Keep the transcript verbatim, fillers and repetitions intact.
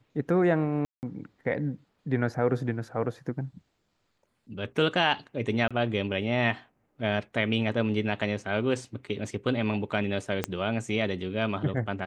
Itu yang kayak dinosaurus-dinosaurus itu kan. Betul Kak, itunya apa gambarnya eh, taming atau menjinakkan dinosaurus. Meski- Meskipun emang bukan dinosaurus doang sih, ada juga makhluk pantai